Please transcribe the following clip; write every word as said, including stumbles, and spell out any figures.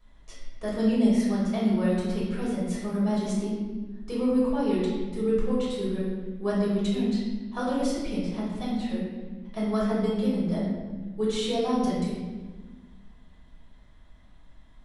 that when eunuchs went anywhere to take presents for Her Majesty, they were required to report to her, when they returned, how the recipient had thanked her, and what had been given them, which she allowed them to